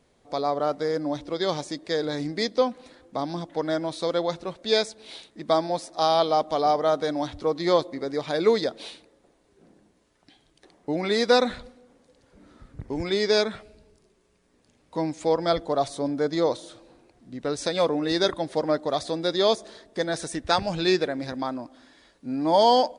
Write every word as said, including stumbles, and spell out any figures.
Palabra de nuestro Dios, así que les invito, vamos a ponernos sobre vuestros pies y vamos a la palabra de nuestro Dios. Vive Dios, aleluya. Un líder, un líder conforme al corazón de Dios. Vive el Señor, un líder conforme al corazón de Dios, que necesitamos líderes, mis hermanos. No